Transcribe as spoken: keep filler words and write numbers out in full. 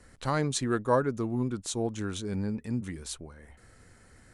At times he regarded the wounded soldiers in an envious way.